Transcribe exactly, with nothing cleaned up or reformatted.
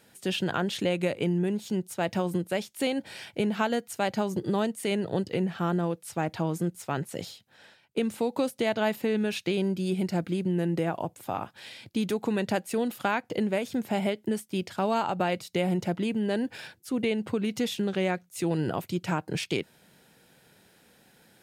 Anschläge in München zweitausendsechzehn, in Halle zweitausendneunzehn und in Hanau zweitausendzwanzig. Im Fokus der drei Filme stehen die Hinterbliebenen der Opfer. Die Dokumentation fragt, in welchem Verhältnis die Trauerarbeit der Hinterbliebenen zu den politischen Reaktionen auf die Taten steht.